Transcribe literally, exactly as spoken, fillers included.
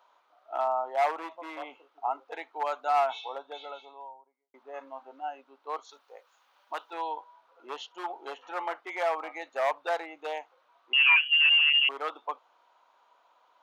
ಯಾವ ರೀತಿ ಆಂತರಿಕವಾದ ಒಳಜಗಳಗಳು ಅವರಿಗೆ ಇದೆ ಅನ್ನೋದನ್ನ ಇದು ತೋರಿಸುತ್ತೆ. ಮತ್ತು ಎಷ್ಟು ಎಷ್ಟರ ಮಟ್ಟಿಗೆ ಅವರಿಗೆ ಜವಾಬ್ದಾರಿ ಇದೆ ವಿರೋಧ ಪಕ್ಷ